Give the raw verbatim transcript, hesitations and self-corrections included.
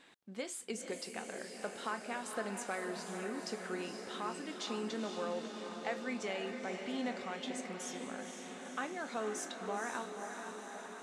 This is Good Together, the podcast that inspires you to create positive change in the world every day by being a conscious consumer. I'm your host, Laura Al-